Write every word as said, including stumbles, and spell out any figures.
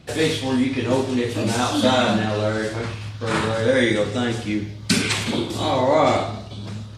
Fix where you can open it from the outside now, Larry. There you go, thank you. All right.